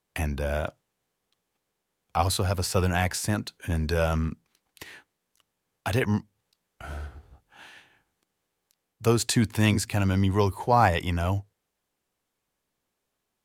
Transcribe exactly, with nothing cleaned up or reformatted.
and uh, I also have a Southern accent, and um, I didn't. Those two things kind of made me real quiet, you know.